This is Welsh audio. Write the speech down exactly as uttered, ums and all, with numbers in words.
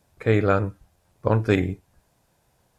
Ceulan, Bont-ddu